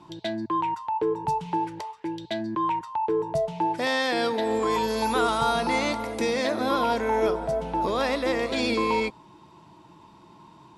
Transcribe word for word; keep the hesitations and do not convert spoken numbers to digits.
أول ما عنك تقرب ولاقيك